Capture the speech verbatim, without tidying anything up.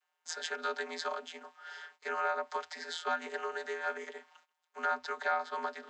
sacerdote misogino che non ha rapporti sessuali e non ne deve avere. Un altro caso, ma di